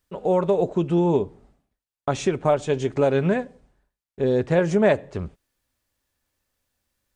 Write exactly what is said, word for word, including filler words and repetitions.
orada okuduğu aşır parçacıklarını e, tercüme ettim.